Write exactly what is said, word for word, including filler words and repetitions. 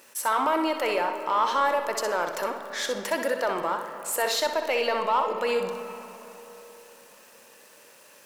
सामान्यतया आहारपचनार्थं शुद्धघृतं वा सर्षपतैलं वा उपयुज्यते।